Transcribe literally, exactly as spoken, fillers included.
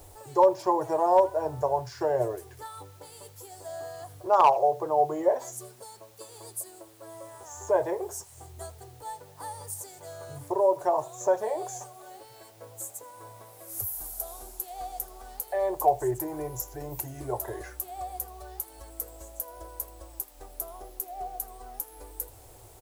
Don't show it around and don't share it. Now open O B S, Settings, Broadcast Settings, and copy it in its stream key location.